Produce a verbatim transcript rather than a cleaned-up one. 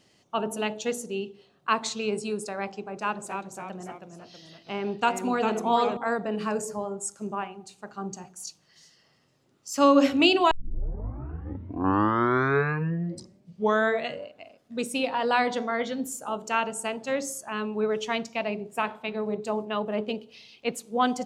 of its electricity actually is used directly by data centers at the minute. At the minute. Um, that's um, more that's than more all than urban households combined, for context. So meanwhile, we're, we see a large emergence of data centers. Um, we were trying to get an exact figure, we don't know, but I think it's one to